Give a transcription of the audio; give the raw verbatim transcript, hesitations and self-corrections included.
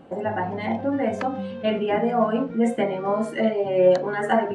de la página de Progreso. El día de hoy les tenemos eh, unas arepitas